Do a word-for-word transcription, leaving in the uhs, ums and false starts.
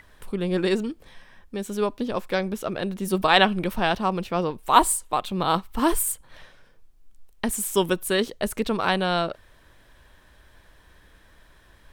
Frühling gelesen. Mir ist das überhaupt nicht aufgegangen, bis am Ende die so Weihnachten gefeiert haben. Und ich war so, was? Warte mal, was? Es ist so witzig. Es geht um eine